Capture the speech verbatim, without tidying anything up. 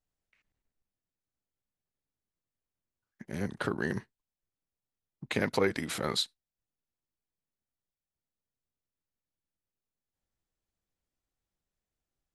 And Kareem can't play defense.